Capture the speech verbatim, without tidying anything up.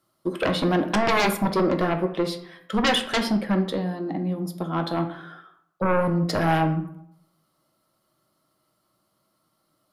Sucht euch jemand anderes, mit dem ihr da wirklich drüber sprechen könnt, einen Ernährungsberater. Und ähm,